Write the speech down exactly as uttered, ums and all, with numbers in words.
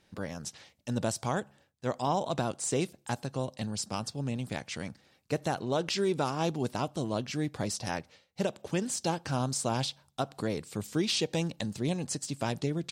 brands. And the best part? They're all about safe, ethical, and responsible manufacturing. Get that luxury vibe without the luxury price tag. Hit up quince.com slash upgrade for free shipping and three sixty-five day return.